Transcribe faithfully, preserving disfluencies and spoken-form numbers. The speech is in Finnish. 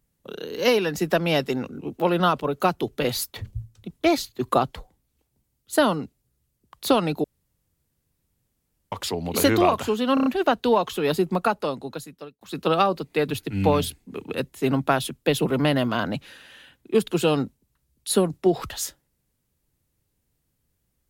eilen sitä mietin, oli naapuri katu pesty. Niin pesty katu. Se on, se on niinku... Tuoksuu muuten se hyvältä. Tuoksuu, siinä on hyvä tuoksu ja sitten mä katsoin, kuinka sitten oli, kun sit oli autot tietysti mm. pois, että siinä on päässyt pesuri menemään, niin just kun se on, se on puhdas.